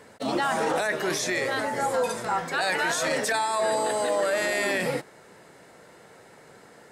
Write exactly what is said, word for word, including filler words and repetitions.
Eccoci, eccoci, ciao! E...